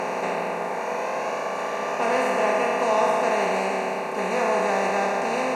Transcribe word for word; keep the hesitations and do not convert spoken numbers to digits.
और इस ब्रैकेट को ऑफ करेंगे तो ये हो जाएगा तीन